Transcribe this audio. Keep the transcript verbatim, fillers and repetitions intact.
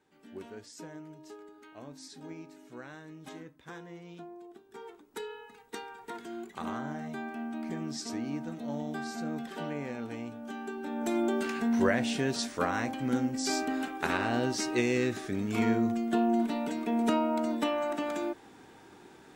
with a scent of sweet frangipani. I can see them all so clearly, precious fragments as if new.